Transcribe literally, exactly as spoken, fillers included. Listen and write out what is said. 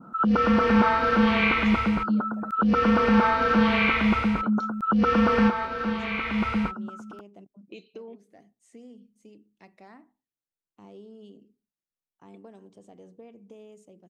¿Y tú? Sí, sí, acá hay, hay, bueno, muchas áreas verdes, hay